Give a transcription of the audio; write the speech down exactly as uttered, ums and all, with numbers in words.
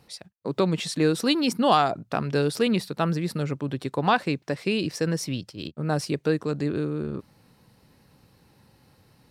У тому числі рослинність, ну а там, де рослинність, то там, звісно, вже будуть і комахи, і птахи, і все на світі. У нас є приклади